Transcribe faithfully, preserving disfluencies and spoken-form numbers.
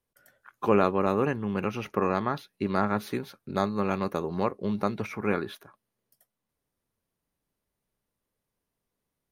Colaborador en numerosos programas y magazines dando la nota de humor un tanto surrealista.